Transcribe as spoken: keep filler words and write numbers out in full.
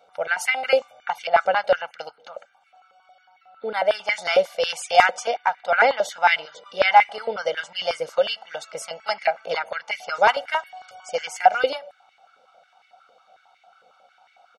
por la sangre hacia el aparato reproductor. Una de ellas, la F S H, actuará en los ovarios y hará que uno de los miles de folículos que se encuentran en la corteza ovárica se desarrolle